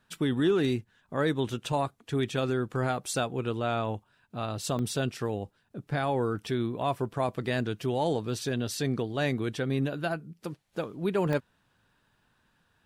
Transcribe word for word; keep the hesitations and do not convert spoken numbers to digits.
we really are able to talk to each other, perhaps that would allow uh, some central power to offer propaganda to all of us in a single language. I mean, that the, the, we don't have